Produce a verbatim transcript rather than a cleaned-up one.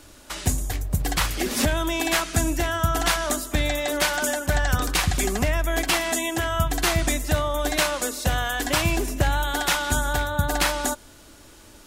You turn me up and down, I'm spinning round and round. You never get enough, baby, doll, you're a shining star.